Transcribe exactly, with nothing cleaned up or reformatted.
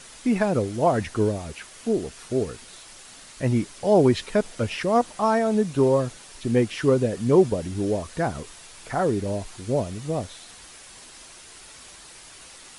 He had a large garage full of Fords, and he always kept a sharp eye on the door to make sure that nobody who walked out carried off one thus.